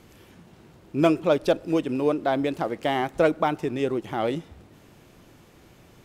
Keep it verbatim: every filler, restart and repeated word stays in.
nâng phơi chất mua chấm nuôn đại miền thảo về ca trời ban thiên nhiên rồi hỏi